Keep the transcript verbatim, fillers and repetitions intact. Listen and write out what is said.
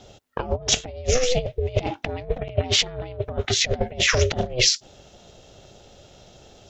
Alguns països indirectament prohibeixen la importació de greixos de risc.